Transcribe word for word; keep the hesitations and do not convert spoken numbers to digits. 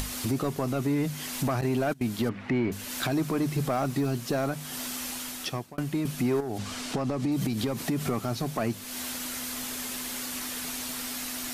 ଅଧିକ ପଦବୀ ବାହାରିଲା ବିଜ୍ଞପ୍ତି। ଖାଲି ପଡ଼ିଥିବା ଦୁଇ ହଜାର ଛପନଟି ପିଓ ପଦବୀ ବିଜ୍ଞପ୍ତି ପ୍ରକାଶ ପାଇ